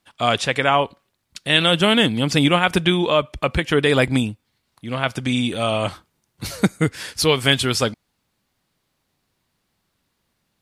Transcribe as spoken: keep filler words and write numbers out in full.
uh, check it out and uh, join in. You know what I'm saying? You don't have to do a, a picture a day like me. You don't have to be uh, so adventurous like